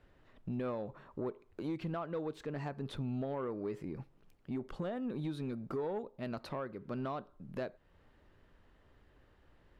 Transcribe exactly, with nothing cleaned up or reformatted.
No, what you cannot know what's going to happen tomorrow with you. You plan using a goal and a target, but not that